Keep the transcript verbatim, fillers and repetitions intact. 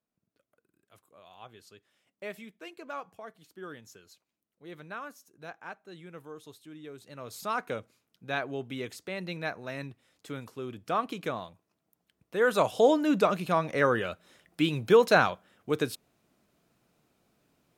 obviously. If you think about park experiences, we have announced that at the Universal Studios in Osaka that will be expanding that land to include Donkey Kong. There's a whole new Donkey Kong area being built out with its